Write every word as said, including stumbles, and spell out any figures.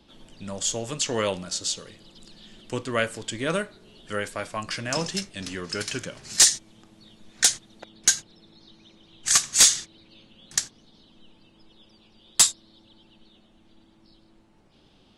No solvents or oil necessary. Put the rifle together, verify functionality, and you're good to go.